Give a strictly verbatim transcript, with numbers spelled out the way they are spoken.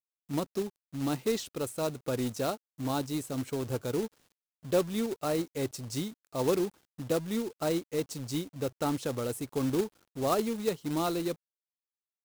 ಮತ್ತು ಮಹೇಶ್ ಪ್ರಸಾದ್ ಪರಿಜಾ, ಮಾಜಿ ಸಂಶೋಧಕರು, ಡಬ್ಲ್ಯೂಐಎಚ್ಜಿ ಅವರು ಡಬ್ಲ್ಯೂಐಎಚ್ಜಿ ದತ್ತಾಂಶ ಬಳಸಿಕೊಂಡು ವಾಯುವ್ಯ ಹಿಮಾಲಯ